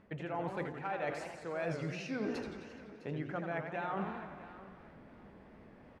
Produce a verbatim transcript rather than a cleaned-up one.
We did almost like a Kydex, so as you shoot and you come back down,